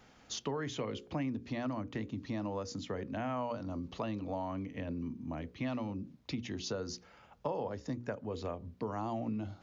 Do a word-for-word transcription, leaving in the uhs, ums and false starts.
story. So I was playing the piano. I'm taking piano lessons right now, and I'm playing along, and my piano teacher says, oh, I think that was a brown